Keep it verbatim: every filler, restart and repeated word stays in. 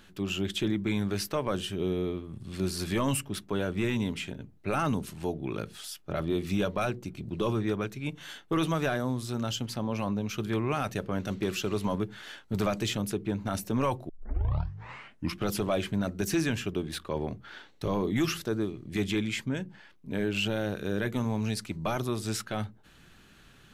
którzy chcieliby inwestować w związku z pojawieniem się planów w ogóle w sprawie Via Baltiki, budowy Via Baltiki, rozmawiają z naszym samorządem już od wielu lat. Ja pamiętam pierwsze rozmowy w dwa tysiące piętnastym roku. Już pracowaliśmy nad decyzją środowiskową, to już wtedy wiedzieliśmy, że region łomżyński bardzo zyska